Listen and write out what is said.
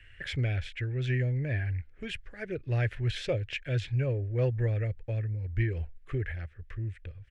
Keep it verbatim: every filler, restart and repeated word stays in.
Master was a young man whose private life was such as no well-brought-up automobile could have approved of.